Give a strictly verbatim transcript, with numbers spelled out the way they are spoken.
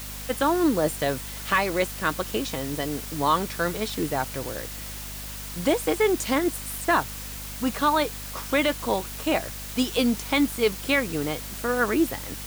its own list of high-risk complications and long-term issues afterward. This is intense stuff. We call it critical care, the intensive care unit, for a reason.